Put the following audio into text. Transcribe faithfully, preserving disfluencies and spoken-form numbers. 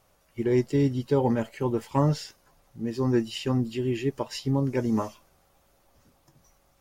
Il a été éditeur au Mercure de France, maison d'édition dirigée par Simone Gallimard.